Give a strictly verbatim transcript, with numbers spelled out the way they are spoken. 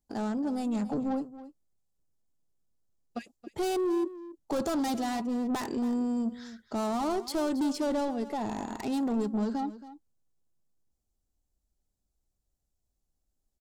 Đón và nghe nhạc cũng vui. Thế cuối tuần này là bạn có chơi đi chơi đâu với cả anh em đồng nghiệp mới không?